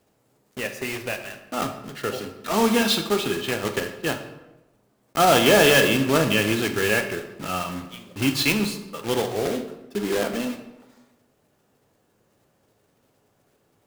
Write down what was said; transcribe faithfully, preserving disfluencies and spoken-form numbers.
Yes, he is Batman. Oh, interesting. Oh, yes, of course it is. Yeah, okay, yeah. Oh, uh, yeah, yeah, Ian Glenn. Yeah, he's a great actor. Um, he seems a little old to be Batman.